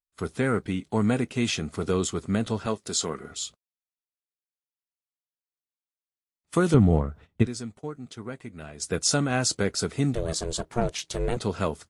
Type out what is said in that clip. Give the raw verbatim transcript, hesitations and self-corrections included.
for therapy or medication for those with mental health disorders. Furthermore, it is important to recognize that some aspects of Hinduism's approach to mental health